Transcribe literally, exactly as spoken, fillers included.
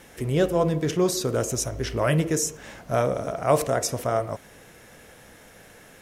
definiert worden im Beschluss, sodass das ein beschleunigtes äh, Auftragsverfahren